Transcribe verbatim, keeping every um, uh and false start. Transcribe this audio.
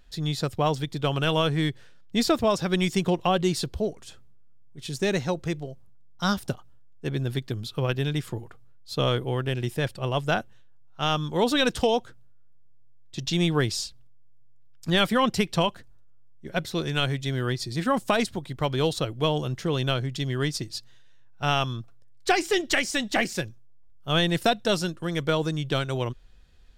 in New South Wales, Victor Dominello, who New South Wales have a new thing called I D support, which is there to help people after they've been the victims of identity fraud, so or identity theft. I love that. Um, we're also going to talk to Jimmy Reese. Now, if you're on TikTok, you absolutely know who Jimmy Reese is. If you're on Facebook, you probably also well and truly know who Jimmy Reese is. Um, Jason, Jason, Jason. I mean, if that doesn't ring a bell, then you don't know what I'm...